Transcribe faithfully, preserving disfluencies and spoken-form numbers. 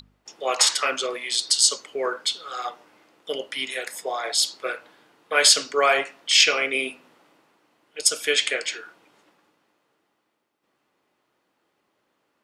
lots of times I'll use it to support um, little beadhead flies, but nice and bright, shiny. It's a fish catcher.